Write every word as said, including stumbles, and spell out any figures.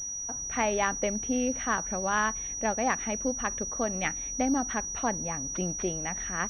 พยายามเต็มที่ค่ะเพราะว่าเราก็อยากให้ผู้พักทุกคนเนี่ยได้มาพักผ่อนอย่างจริงๆนะคะ